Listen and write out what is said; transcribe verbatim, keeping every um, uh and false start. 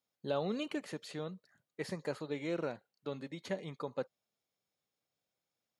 La única excepción es en caso de guerra, donde dicha incompatibilidad